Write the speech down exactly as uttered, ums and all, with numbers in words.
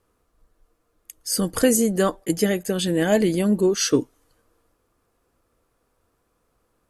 Son président et directeur général est Yongo Cho.